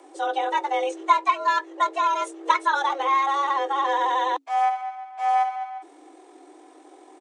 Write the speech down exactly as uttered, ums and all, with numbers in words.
Solo quiero verte feliz, te tengo, me tienes, that's all that matters.